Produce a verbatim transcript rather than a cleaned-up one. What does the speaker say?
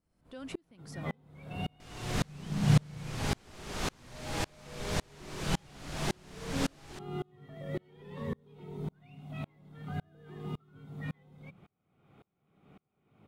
Don't you think so?